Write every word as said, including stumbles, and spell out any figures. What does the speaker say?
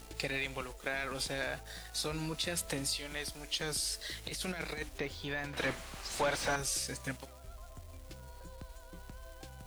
querer involucrar, o sea, son muchas tensiones, muchas, es una red tejida entre fuerzas, este,